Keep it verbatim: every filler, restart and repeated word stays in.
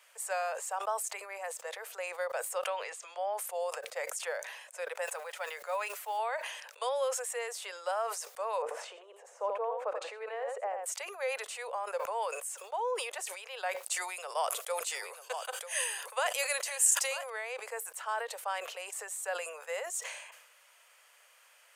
So sambal stingray has better flavor, but sotong is more for the texture. So it depends on which one you're going for. Mole also says she loves both. She needs sotong for the chewiness and stingray to chew on the bones. Mole, you just really like chewing a lot, don't you? A lot, don't you? But you're going to choose stingray because it's harder to find places selling this.